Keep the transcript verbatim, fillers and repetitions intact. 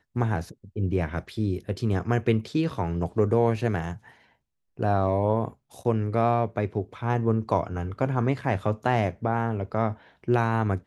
มหาสมุทรอินเดียครับพี่แล้วทีเนี้ยมันเป็นที่ของนกโดโดใช่ไหมแล้วคนก็ไปพลุกพล่านบนเกาะนั้นก็ทำให้ไข่เขาแตกบ้างแล้วก็ล่ามา